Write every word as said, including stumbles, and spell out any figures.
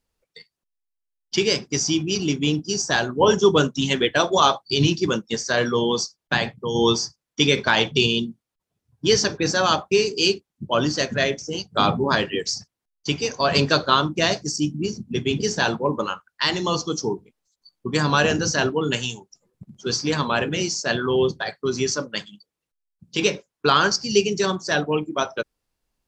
ठीक है, किसी भी लिविंग की सेल वॉल जो बनती है बेटा वो आप इन्हीं की बनती है, सेलुलोज, पेक्टोज, ठीक है, काइटिन, ये सब के सब आपके एक पॉलीसैकेराइड्स हैं, कार्बोहाइड्रेट्स हैं, ठीक है। और इनका काम क्या है, किसी भी लिविंग की सेल वॉल बनाना, एनिमल्स को छोड़ के, क्योंकि हमारे अंदर सेल वॉल नहीं होती, तो इसलिए हमारे में सेलुलोज, पेक्टोज ये सब नहीं, ठीक है। प्लांट्स की, लेकिन जब हम सेल वॉल की बात करते हैं